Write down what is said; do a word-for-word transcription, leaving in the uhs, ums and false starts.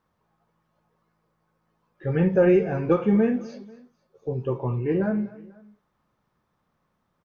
Commentary and Documents, junto con Leland.